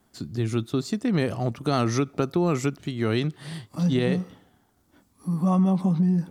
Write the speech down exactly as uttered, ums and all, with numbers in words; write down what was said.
des jeux de société, mais en tout cas un jeu de plateau, un jeu de figurines qui ouais, est... vingt, vingt, trente mille.